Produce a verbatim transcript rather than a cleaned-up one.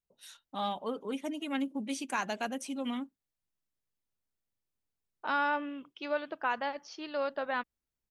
আহ ও- ওইখানে কি মানে খুব বেশি কাদা কাদা ছিল না? আম কি বলতো, কাদা ছিল, তবে